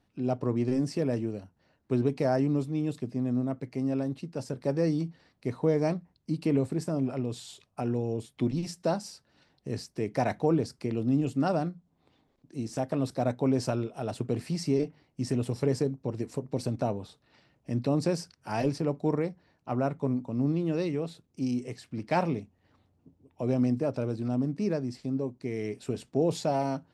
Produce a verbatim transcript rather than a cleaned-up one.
la providencia le ayuda. Pues ve que hay unos niños que tienen una pequeña lanchita cerca de ahí, que juegan y que le ofrecen a los, a los turistas este, caracoles, que los niños nadan y sacan los caracoles al- a la superficie y se los ofrecen por, di- por- por centavos. Entonces, a él se le ocurre hablar con, con un niño de ellos y explicarle, obviamente a través de una mentira, diciendo que su esposa